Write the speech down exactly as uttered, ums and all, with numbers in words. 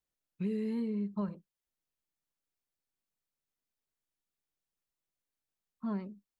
ええ、はい。はい。